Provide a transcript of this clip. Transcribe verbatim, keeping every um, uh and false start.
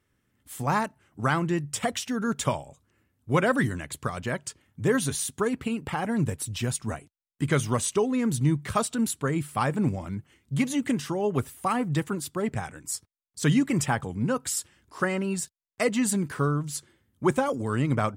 Flat, rounded, textured, or tall, whatever your next project, there's a spray paint pattern that's just right. Because Rust-Oleum's new Custom Spray five in one gives you control with five different spray patterns. So you can tackle nooks, crannies, edges, and curves without worrying about